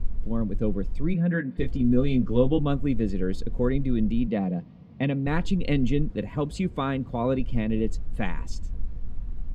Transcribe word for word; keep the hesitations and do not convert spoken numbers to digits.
platform with over three hundred fifty million global monthly visitors, according to Indeed data, and a matching engine that helps you find quality candidates fast.